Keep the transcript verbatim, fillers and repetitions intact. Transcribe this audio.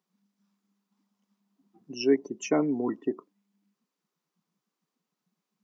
джеки чан мультик